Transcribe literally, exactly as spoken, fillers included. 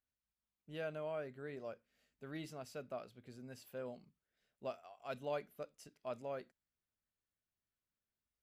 Yeah, no, I agree. Like the reason I said that is because in this film, like I'd like that. To, I'd like